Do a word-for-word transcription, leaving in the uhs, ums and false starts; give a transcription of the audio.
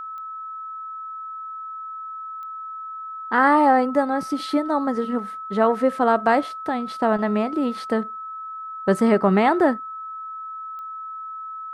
Ah, eu ainda não assisti não, mas eu já, já ouvi falar bastante, estava na minha lista. Você recomenda?